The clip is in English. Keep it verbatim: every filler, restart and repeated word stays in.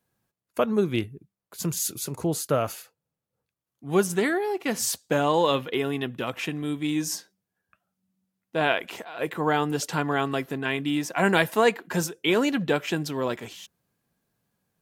Fun movie. Some some cool stuff. Was there like a spell of alien abduction movies that like around this time around like the nineties? I don't know. I feel like because alien abductions were like a